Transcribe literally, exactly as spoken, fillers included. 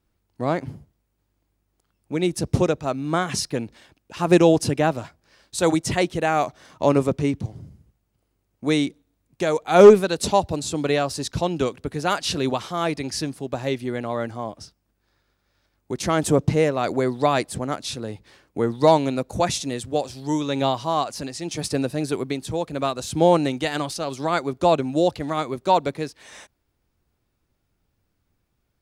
right? We need to put up a mask and have it all together. So we take it out on other people. We go over the top on somebody else's conduct because actually we're hiding sinful behavior in our own hearts. We're trying to appear like we're right when actually we're wrong. And the question is, what's ruling our hearts? And it's interesting, the things that we've been talking about this morning, getting ourselves right with God and walking right with God, because